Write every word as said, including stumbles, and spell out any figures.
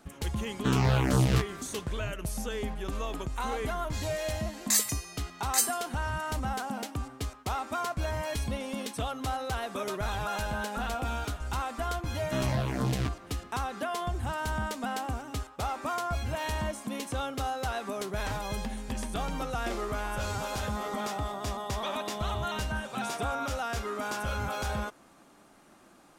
The king lives, so glad I'm saved. Your love a crave. I don't dare, I don't hammer. Papa bless me, turn my life around. I don't dare, I don't hammer. Papa bless me, turn my life around. He's turned my life around. He's turned my life around.